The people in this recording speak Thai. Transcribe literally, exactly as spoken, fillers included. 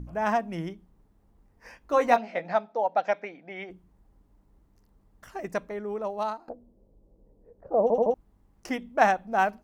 หน้านี้ก็ยังเห็นทำตัวปกติดีใครจะไปรู้แล้วว่าเขาคิดแบบนั้น